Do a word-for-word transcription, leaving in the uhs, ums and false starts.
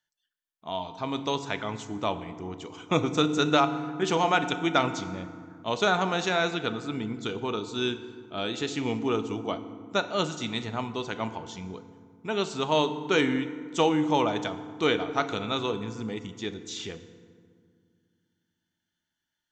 哦，他们都才刚出道没多久，呵呵真真的啊，那熊看卖你这几档紧呢？哦，虽然他们现在是可能是名嘴或者是呃一些新闻部的主管，但二十几年前他们都才刚跑新闻。那个时候对于周玉蔻来讲，对了，他可能那时候已经是媒体界的前